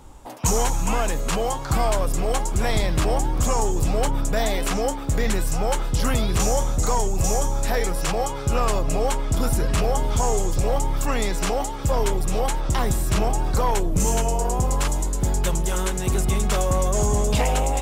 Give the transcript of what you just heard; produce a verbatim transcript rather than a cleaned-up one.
More money, more cars, more land, more clothes, more bags, more business, more dreams, more goals, more haters, more love, more pussy, more hoes, more friends, more foes, more ice, more gold. More, them young niggas getting gold.